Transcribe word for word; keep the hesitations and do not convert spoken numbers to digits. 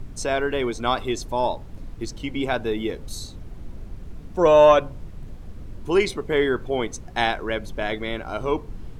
Saturday was not his fault. His Q B had the yips. Fraud. Please prepare your points at Rebs Bagman. I hope